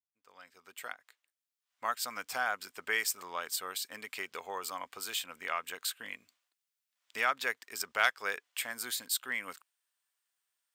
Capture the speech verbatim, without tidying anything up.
the length of the track. Marks on the tabs at the base of the light source indicate the horizontal position of the object screen. The object is a backlit, translucent screen with